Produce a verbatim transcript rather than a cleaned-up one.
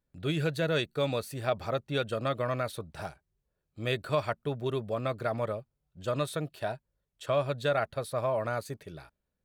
ଦୁଇହଜାର ଏକ ମସିହା ଭାରତୀୟ ଜନଗଣନା ସୁଦ୍ଧା ମେଘହାଟୁବୁରୁ ବନ ଗ୍ରାମର ଜନସଂଖ୍ୟା ଛଅହଜାର ଆଠଶହ ଅଣାଶି ଥିଲା ।